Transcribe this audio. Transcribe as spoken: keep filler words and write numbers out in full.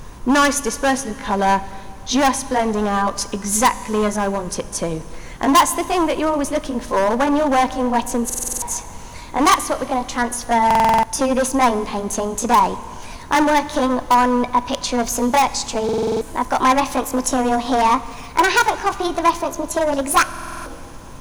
Nice dispersal of colour, just blending out exactly as I want it to. And that's the thing that you're always looking for when you're working wet and set. And that's what we're going to transfer to this main painting today. I'm working on a picture of some birch trees. I've got my reference material here, and I haven't copied the reference material exactly.